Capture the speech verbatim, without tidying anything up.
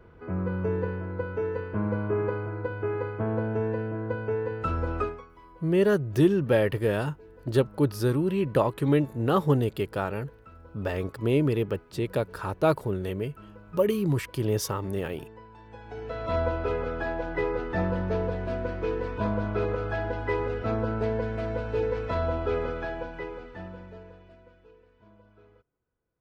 मेरा दिल बैठ गया जब कुछ ज़रूरी डॉक्यूमेंट न होने के कारण बैंक में मेरे बच्चे का खाता खोलने में बड़ी मुश्किलें सामने आईं।